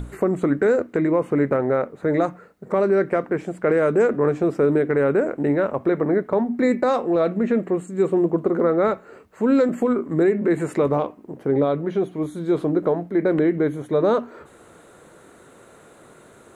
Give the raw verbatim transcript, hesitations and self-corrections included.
Fund சொல்லிட்டு தெளிவாக சொல்லிட்டாங்க. சரிங்களா? காலேஜில் கேப்டேஷன்ஸ் கிடையாது, டொனேஷன்ஸ் எதுவுமே கிடையாது. நீங்கள் அப்ளை பண்ணுங்கள். கம்ப்ளீட்டாக உங்களுக்கு அட்மிஷன் ப்ரொசீஜர்ஸ் வந்து கொடுத்துருக்குறாங்க. ஃபுல் அண்ட் ஃபுல் மெரிட் பேசிஸில் தான். சரிங்களா? அட்மிஷன்ஸ் ப்ரொசீஜர்ஸ் வந்து கம்ப்ளீட்டாக மெரிட் பேசிஸில் தான்.